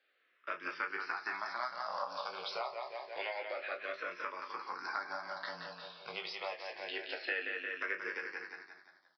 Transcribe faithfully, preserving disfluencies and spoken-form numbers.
قبل الفجر ساعتين مثلا قبل نص ساعة، ونقعد بقى لحد مثلا سبعة الصبح ولا حاجة. ممكن نجيب سباكس، نجيب غسالة، حاجات زي كده.